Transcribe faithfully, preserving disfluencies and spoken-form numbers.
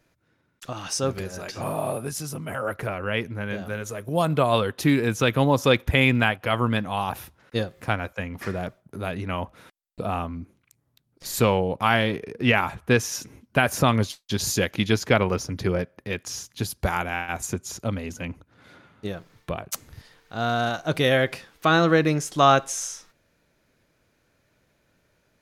Oh, so good. It's like, oh, this is America, right? And then yeah. it, then it's like one dollar, two. It's like almost like paying that government off, yeah, kind of thing for that. That you know, um. So I, yeah, this that song is just sick. You just got to listen to it. It's just badass. It's amazing. Yeah. But, uh, okay, Eric. Final rating slots.